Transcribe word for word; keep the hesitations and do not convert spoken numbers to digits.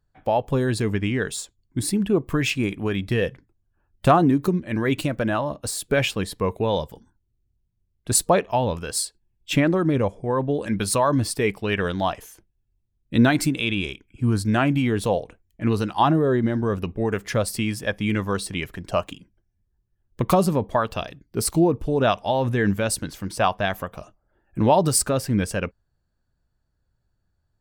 ball players over the years who seemed to appreciate what he did. Don Newcombe and Ray Campanella especially spoke well of him. Despite all of this, Chandler made a horrible and bizarre mistake later in life. In nineteen eighty-eight, he was ninety years old and was an honorary member of the Board of Trustees at the University of Kentucky. Because of apartheid, the school had pulled out all of their investments from South Africa, and while discussing this at a